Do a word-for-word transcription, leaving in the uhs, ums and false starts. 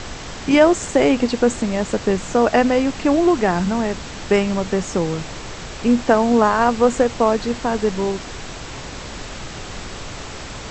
E eu sei que, tipo assim, essa pessoa é meio que um lugar, não é bem uma pessoa. Então lá você pode fazer bolo